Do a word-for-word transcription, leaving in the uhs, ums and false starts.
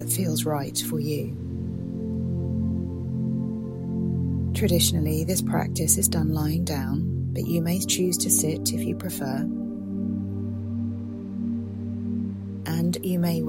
that feels right for you. Traditionally, this practice is done lying down, but you may choose to sit if you prefer. And you may